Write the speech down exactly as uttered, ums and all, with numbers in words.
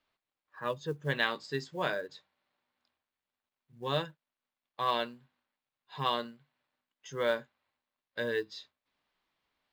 How to pronounce this word? W, un, hun, dr, ed.